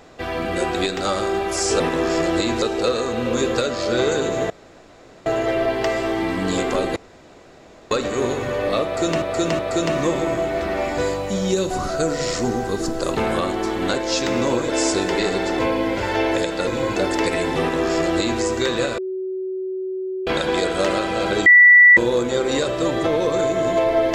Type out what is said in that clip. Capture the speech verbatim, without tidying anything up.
На двенадцатом этаже не по твое окно я вхожу в автомат, ночной цвет. Это как тревожный взгляд. Набирай номер я твой.